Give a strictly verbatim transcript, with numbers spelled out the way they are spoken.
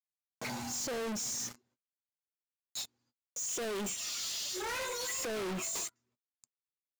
seis, seis, seis,